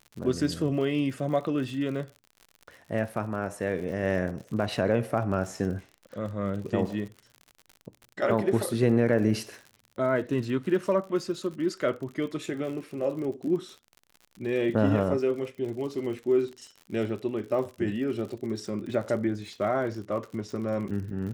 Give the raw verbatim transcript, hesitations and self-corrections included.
Você se Maneiro. formou em farmacologia, né? É, farmácia, é, é bacharel em farmácia, né? Aham, É um, entendi. Cara, é eu um queria curso falar. generalista. Ah, entendi. Eu queria falar com você sobre isso, cara, porque eu tô chegando no final do meu curso, né? E queria Aham. fazer algumas perguntas, algumas coisas, né? Eu já tô no oitavo período, já tô começando, já acabei os estágios e tal, tô começando a, Uhum.